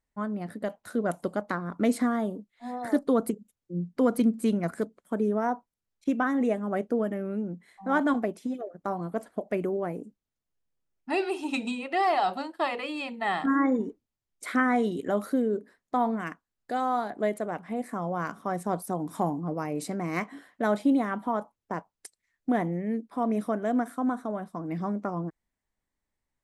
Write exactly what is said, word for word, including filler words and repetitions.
มอนเนี้ยคือกระคือแบบตุ๊กตาไม่ใช่ เอคืออตัวจริงๆตัวจริงๆอ่ะคือพอดีว่าที่บ้านเลี้ยงเอาไว้ตัวหนึ่งอ๋อแล้วว่าน้องไปเที่ยวตองอะก็จะพกไปด้วยเฮ้ยมีอย่างนี้ด้วยเหรอเพิ่งเคยได้ยินอ่ะใช่ใช่แล้วคือตองอ่ะก็เลยจะแบบให้เขาอ่ะคอยสอดส่องของเอาไว้ใช่ไหมแล้วที่เนี้ยพอแบบเหมือนพอมีคนเริ่มมาเข้ามาขโมยของในห้องตอง